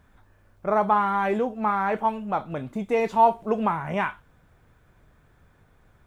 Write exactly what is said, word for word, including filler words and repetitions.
ระบายลูกไม้พองแบบเหมือนที่เจ้ชอบลูกไม้อ่ะ